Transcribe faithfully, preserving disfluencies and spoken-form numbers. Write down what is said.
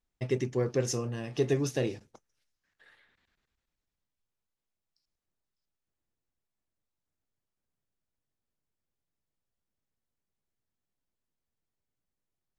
¿Qué tipo de persona? ¿Qué te gustaría?